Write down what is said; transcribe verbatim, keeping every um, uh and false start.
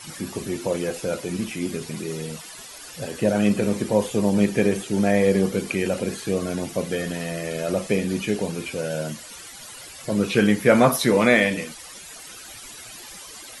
scopri poi di essere appendicite, quindi eh, chiaramente non ti possono mettere su un aereo perché la pressione non fa bene all'appendice quando c'è, quando c'è l'infiammazione.